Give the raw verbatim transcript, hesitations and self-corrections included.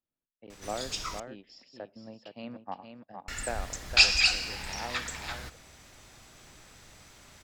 A large piece suddenly came off and fell with a loud